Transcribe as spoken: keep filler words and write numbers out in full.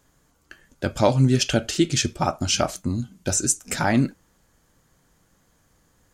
Da brauchen wir strategische Partnerschaften, das ist kein